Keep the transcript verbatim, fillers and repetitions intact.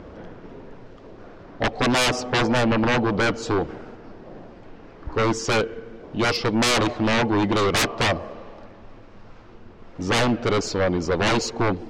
Oko nas poznajemo mnogu decu koji se još od malih nogu igraju rata, zainteresovani za vojsku,